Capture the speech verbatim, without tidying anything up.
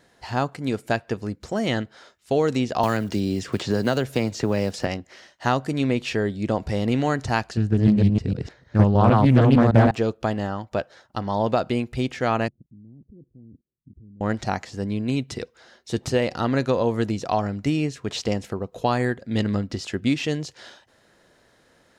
How can you effectively plan for these R M Ds, which is another fancy way of saying, how can you make sure you don't pay any more in taxes than you need to? Now, a lot of you know my bad joke by now, but I'm all about being patriotic. More in taxes than you need to. So today I'm going to go over these R M Ds, which stands for Required Minimum Distributions.